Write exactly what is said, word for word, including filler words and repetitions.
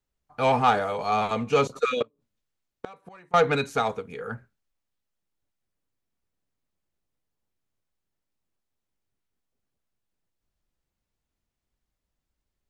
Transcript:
Ohio. Um, just uh, about forty-five minutes south of here.